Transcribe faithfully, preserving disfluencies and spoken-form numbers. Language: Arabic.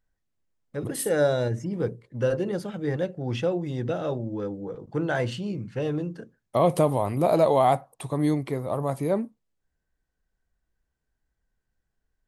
يا باشا سيبك، ده دنيا صاحبي هناك وشوي بقى و- و- وكنا عايشين، فاهم انت. اه طبعا، لا لا، وقعدت كام يوم كده، اربع ايام.